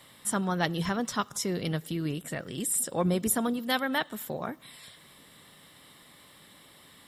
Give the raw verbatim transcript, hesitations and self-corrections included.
someone that you haven't talked to in a few weeks at least, or maybe someone you've never met before.